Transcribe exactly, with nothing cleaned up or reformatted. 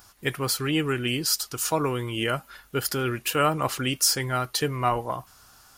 It was re-released the following year with the return of lead singer Tim Maurer.